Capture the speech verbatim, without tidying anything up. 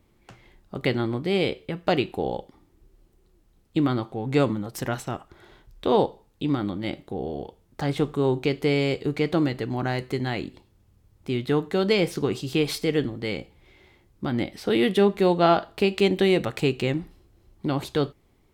わけなので、やっぱりこう今のこう業務の辛さと今のねこう退職を受けて受け止めてもらえてないっていう状況ですごい疲弊してるので、まあねそういう状況が経験といえば経験の人